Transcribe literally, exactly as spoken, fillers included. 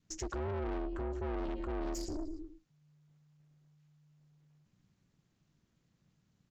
Estoy conforme con eso.